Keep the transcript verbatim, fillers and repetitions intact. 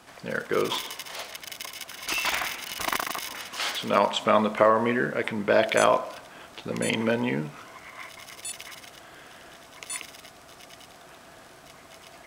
There it goes. So now it's found the power meter. I can back out to the main menu.